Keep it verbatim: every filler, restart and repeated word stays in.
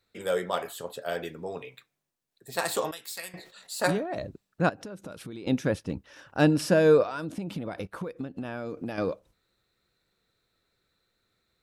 even though he might have shot it early in the morning. Does that sort of make sense? So, yeah, that does. That's really interesting. And so I'm thinking about equipment now. Now,